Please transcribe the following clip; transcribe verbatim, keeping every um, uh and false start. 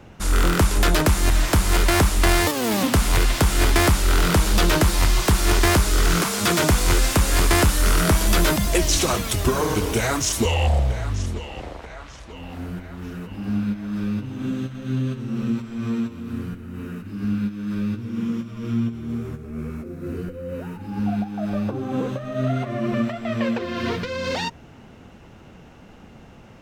It's time to burn the dance floor.